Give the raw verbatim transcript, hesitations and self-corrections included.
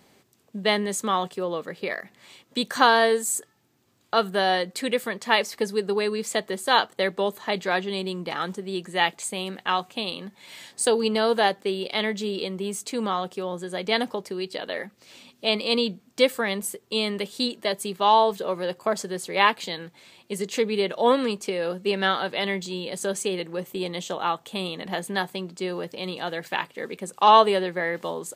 than this molecule over here. Because of the two different types, because with the way we've set this up, they're both hydrogenating down to the exact same alkane. So we know that the energy in these two molecules is identical to each other. And any difference in the heat that's evolved over the course of this reaction is attributed only to the amount of energy associated with the initial alkane. It has nothing to do with any other factor, because all the other variables